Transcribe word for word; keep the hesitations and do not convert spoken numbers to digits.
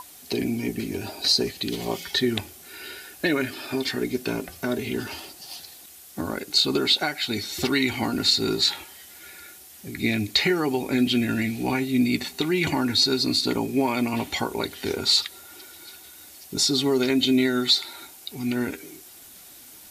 thing, maybe a safety lock too. Anyway, I'll try to get that out of here. Alright, so there's actually three harnesses. Again, terrible engineering. Why you need three harnesses instead of one on a part like this. This is where the engineers, when they're